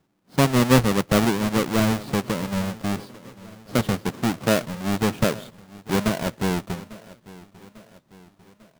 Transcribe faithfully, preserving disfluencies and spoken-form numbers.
Some members of the public wondered why certain amenities, such as the food court and user shops, were not operating.